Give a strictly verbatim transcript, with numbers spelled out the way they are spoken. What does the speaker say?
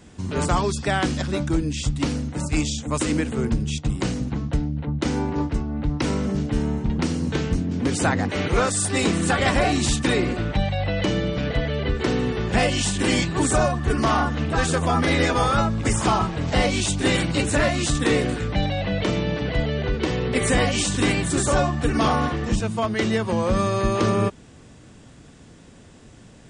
Das Haus gern ein bisschen günstig, das ist, was ich mir wünschte. Wir sagen Rössli, sagen Heistri. Heistri aus Obermann, das ist eine Familie, die etwas kann. Heistri ins Heistri. Ins Heistri aus Obermann, das ist eine Familie, die